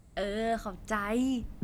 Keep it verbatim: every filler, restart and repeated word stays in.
เออขอบใจ